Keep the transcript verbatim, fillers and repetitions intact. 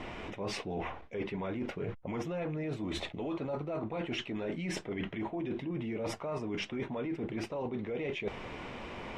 слов эти молитвы мы знаем наизусть. Но вот иногда к батюшке на исповедь приходят люди и рассказывают, что их молитва перестала быть горячей.